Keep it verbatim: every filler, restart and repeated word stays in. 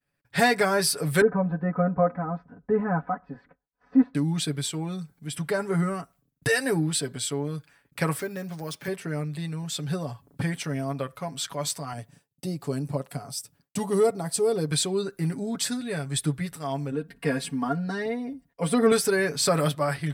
Hey guys, og velkommen til D K N Podcast. Det her er faktisk sidste uges episode. Hvis du gerne vil høre denne uges episode, kan du finde den på vores Patreon lige nu, som hedder patreon punktum com skråstreg D K N Podcast. Du kan høre den aktuelle episode en uge tidligere, hvis du bidrager med lidt cash money. Og hvis du ikke har lyst til det, så er det også bare helt